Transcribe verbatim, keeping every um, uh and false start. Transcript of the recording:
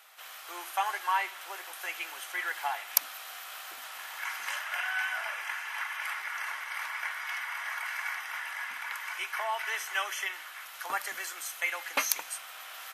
who founded my political thinking was Friedrich Hayek. He called this notion collectivism's fatal conceit.